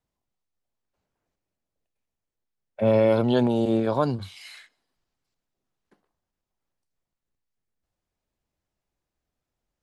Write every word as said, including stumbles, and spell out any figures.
Euh, Hermione et Ron.